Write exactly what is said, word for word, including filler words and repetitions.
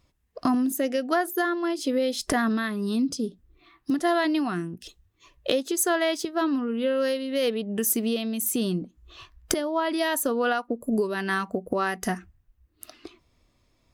Omusege gwazzaamu ekibe ekitamaanyi nti, mutabani wange, ekisolo ekiva mu lulyo lw'ebiba ebiddusi by'emisinde, tewali asobola kukugoba n'akukwata.